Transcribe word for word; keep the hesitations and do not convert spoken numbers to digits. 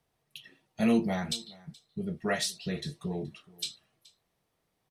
An old man with a breastplate of gold.